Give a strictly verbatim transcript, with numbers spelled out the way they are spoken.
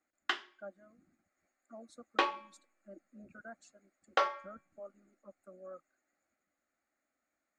Kajal also produced an introduction to the third volume of the work.